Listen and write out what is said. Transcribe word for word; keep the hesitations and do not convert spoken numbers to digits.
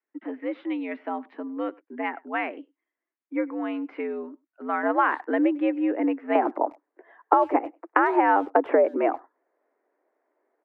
positioning yourself to look that way, you're going to learn a lot. Let me give you an example. Okay, I have a treadmill.